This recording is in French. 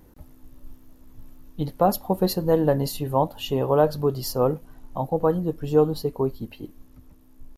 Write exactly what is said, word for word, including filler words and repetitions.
Il passe professionnel l'année suivante chez Relax Bodysol, en compagnie de plusieurs de ses coéquipiers.